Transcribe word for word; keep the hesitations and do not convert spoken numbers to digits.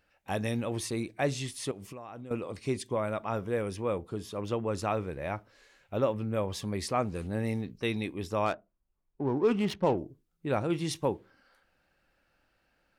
And then obviously, as you sort of like, I knew a lot of kids growing up over there as well, because I was always over there. A lot of them knew I was from East London. And then, then it was like, well, who do you support? You know, who do you support?